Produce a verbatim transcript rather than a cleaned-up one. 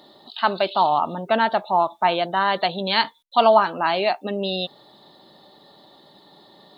ทำไปต่อมันก็น่าจะพอไปกันได้แต่ทีเนี้ยพอระหว่างไลฟ์อ่ะมันมี